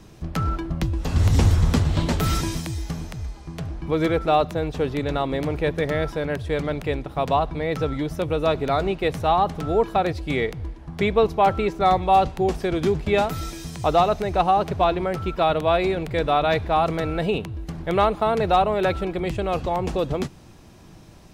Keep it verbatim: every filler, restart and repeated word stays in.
वज़ीर इत्तलात सिंध शर्जील इनाम मेमन कहते हैं सेनेट चेयरमैन के इंतखाबात में जब यूसुफ रजा गिलानी के साथ वोट खारिज किए, पीपल्स पार्टी इस्लामाबाद कोर्ट से रुजू किया। अदालत ने कहा कि पार्लियामेंट की कार्रवाई उनके दायरे कार में नहीं। इमरान खान इदारों, इलेक्शन कमीशन और कौम को धमकी